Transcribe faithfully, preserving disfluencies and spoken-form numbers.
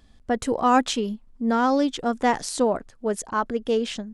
But to Archie, knowledge of that sort was obligation.